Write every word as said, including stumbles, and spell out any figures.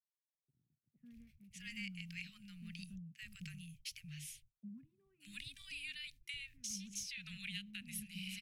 それで、えー、と絵本の森ということにしてます。森の由来って信州の森だったんですね。